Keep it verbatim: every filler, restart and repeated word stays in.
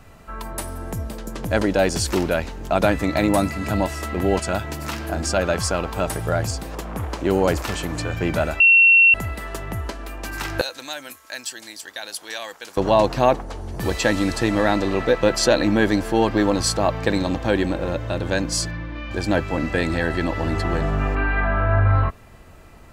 Every day is a school day. I don't think anyone can come off the water and say they've sailed a perfect race. You're always pushing to be better. At the moment, entering these regattas, we are a bit of a wild card. We're changing the team around a little bit, but certainly moving forward, we want to start getting on the podium at, at events. There's no point in being here if you're not wanting to win.